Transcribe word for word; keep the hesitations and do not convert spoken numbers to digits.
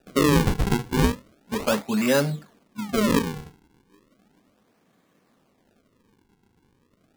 Bapak Julian